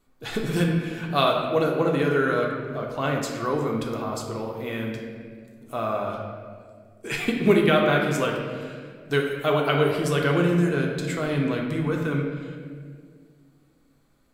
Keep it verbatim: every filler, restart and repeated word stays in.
then uh, one of one of the other uh, uh, clients drove him to the hospital, and uh, when he got back, he's like, "There." I went. I went. He's like, "I went in there to to try and like be with him."